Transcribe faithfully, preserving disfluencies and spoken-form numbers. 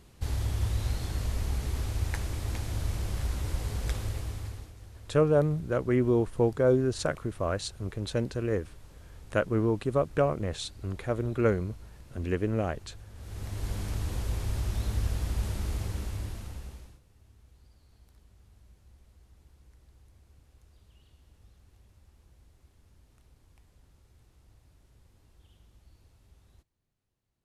Tell them that we will forego the sacrifice and consent to live, that we will give up darkness and cavern gloom and live in light.